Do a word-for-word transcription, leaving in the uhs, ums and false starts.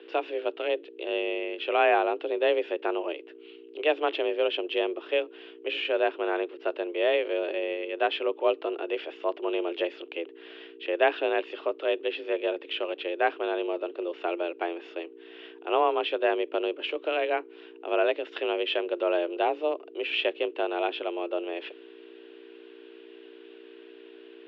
קבוצה סביבתית שלא היה על אנטוני דייביס הייתה נוראית. הגיע הזמן שהם הביאו לשם ג'י אם בכיר, מישהו שיודע איך מנהלים קבוצת אן בי איי, וידע שלוק וולטון עדיף עשרות מונים על ג'ייסון קיד. שידע איך לנהל שיחות טרייד בלי שזה יגיע לתקשורת, שידע איך מנהלים מועדון כדורסל ב-אלפיים ועשרים. אני לא ממש יודע מי פנוי בשוק כרגע, אבל הלקרס צריכים להביא שם גדול לעמדה הזו, מישהו שיקים את ההנהלה של המועדון מאפס.